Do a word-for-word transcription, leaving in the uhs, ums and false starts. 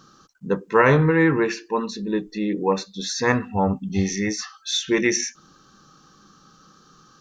The primary responsibility was to send home diseased Swedish